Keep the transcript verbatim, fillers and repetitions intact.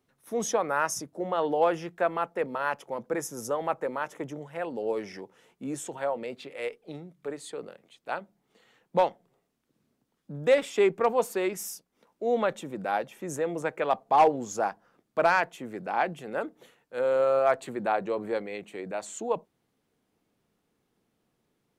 funcionasse com uma lógica matemática, uma precisão matemática de um relógio. E isso realmente é impressionante, tá? Bom, deixei para vocês uma atividade, fizemos aquela pausa para a atividade, né? Uh, atividade, obviamente, aí da sua